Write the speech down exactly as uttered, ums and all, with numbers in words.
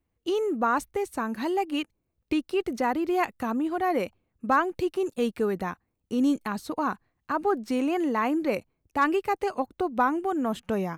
ᱤᱧ ᱵᱟᱥᱛᱮ ᱥᱟᱸᱜᱷᱟᱨ ᱞᱟᱹᱜᱤᱫ ᱴᱤᱠᱤᱴ ᱡᱟᱹᱨᱤ ᱨᱮᱭᱟᱜ ᱠᱟᱹᱢᱤᱦᱚᱨᱟ ᱨᱮ ᱵᱟᱝ ᱴᱷᱤᱠᱤᱧ ᱟᱹᱭᱠᱟᱹᱣ ᱮᱫᱟ; ᱤᱧᱤᱧ ᱟᱥᱚᱜᱼᱟ ᱟᱵᱚ ᱡᱮᱞᱮᱧ ᱞᱟᱭᱤᱱ ᱨᱮ ᱛᱟᱸᱜᱤ ᱠᱟᱛᱮ ᱚᱠᱛᱚ ᱵᱟᱝ ᱵᱚᱱ ᱱᱚᱥᱴᱚᱭᱟ ᱾